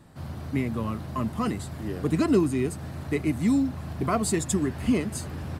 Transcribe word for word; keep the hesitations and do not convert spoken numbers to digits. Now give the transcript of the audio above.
men go unpunished. Yeah. But the good news is that if you, the Bible says to repent